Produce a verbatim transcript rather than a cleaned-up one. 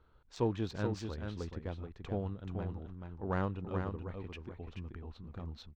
Soldiers and slaves lay together, torn and mangled, around and over the wreckage of the automobiles and guns.